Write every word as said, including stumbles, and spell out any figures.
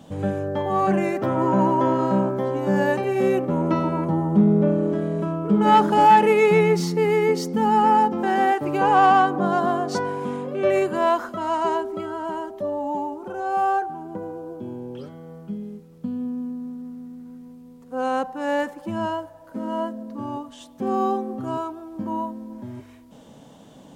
Χωρί του γερινού να χαρίσεις τα παιδιά μας λίγα χάδια του ουρανού. Τα παιδιά κάτω στον κάμπο